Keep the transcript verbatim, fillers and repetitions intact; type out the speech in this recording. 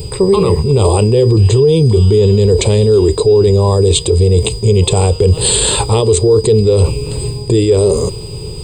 career? Oh, no, no, I never dreamed of being an entertainer, a recording artist of any any type. And I was working the the uh,